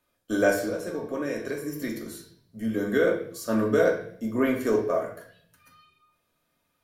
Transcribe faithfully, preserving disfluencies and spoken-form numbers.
La ciudad se compone de tres distritos: Vieux-Longueuil, Saint-Norbert y Greenfield Park.